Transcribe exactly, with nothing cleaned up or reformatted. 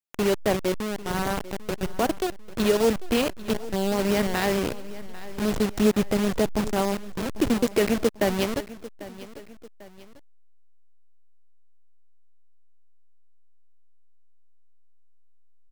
y yo tardé mi mamá por mi cuarto y yo volteé y no había nadie. No sé si a ti también te ha pasado, ¿no? Que sientes que alguien te está viendo.